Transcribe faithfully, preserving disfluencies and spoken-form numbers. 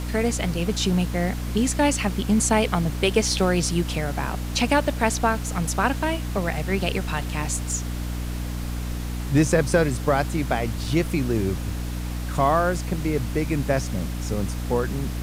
Curtis and David Shoemaker, these guys have the insight on the biggest stories you care about. Check out The Press Box on Spotify or wherever you get your podcasts. This episode is brought to you by Jiffy Lube. Cars can be a big investment, so it's important